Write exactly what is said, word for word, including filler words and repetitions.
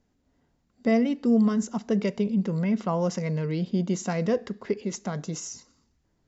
Barely two months after getting into Mayflower Secondary he decided to quit his studies